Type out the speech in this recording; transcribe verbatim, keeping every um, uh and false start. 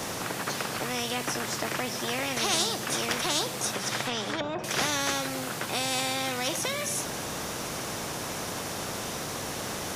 And then you got some stuff right here. And paint. Here. Paint. It's paint. Um, erasers.